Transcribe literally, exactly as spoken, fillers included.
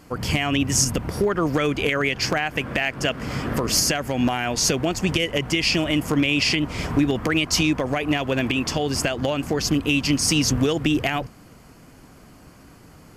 County. This is the Porter Road area. Traffic backed up for several miles. So once we get additional information, we will bring it to you. But right now, what I'm being told is that law enforcement agencies will be out